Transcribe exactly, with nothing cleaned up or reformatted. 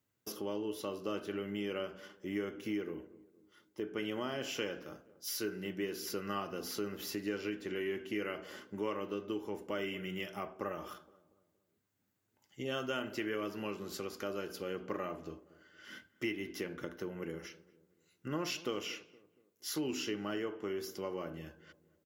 хвалу Создателю мира Йокиру. Ты понимаешь это, Сын Небес Сенада, сын Вседержителя Йокира, города духов по имени Апрах? Я дам тебе возможность рассказать свою правду перед тем, как ты умрешь. Ну что ж, слушай мое повествование.